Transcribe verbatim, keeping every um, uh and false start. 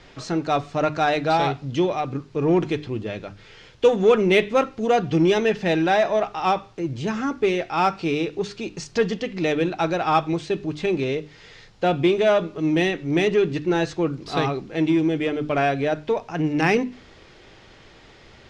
Percent का फर्क आएगा जो अब रोड के थ्रू जाएगा। तो वो नेटवर्क पूरा दुनिया में फैल रहा है और आप यहाँ पे आके उसकी स्ट्रेटेजिक लेवल अगर आप मुझसे पूछेंगे तब बींगा मैं मैं जो जितना इसको एनडीयू में भी हमें पढ़ाया गया तो नाइन